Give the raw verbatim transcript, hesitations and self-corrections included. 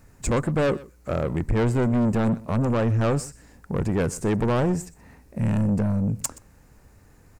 talk about uh, repairs that are being done on the lighthouse or to get it stabilized, and um,